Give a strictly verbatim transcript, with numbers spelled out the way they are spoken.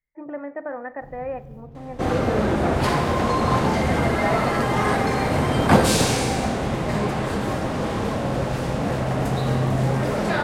Simplemente para una cartera y aquí mucha gente